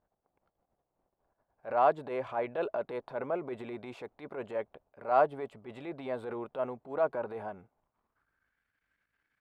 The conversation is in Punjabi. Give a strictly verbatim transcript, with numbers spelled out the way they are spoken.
ਰਾਜ ਦੇ ਹਾਈਡਲ ਅਤੇ ਥਰਮਲ ਬਿਜਲੀ ਦੀ ਸ਼ਕਤੀ ਪ੍ਰੋਜੈਕਟ ਰਾਜ ਵਿੱਚ ਬਿਜਲੀ ਦੀਆਂ ਜ਼ਰੂਰਤਾਂ ਨੂੰ ਪੂਰਾ ਕਰਦੇ ਹਨ।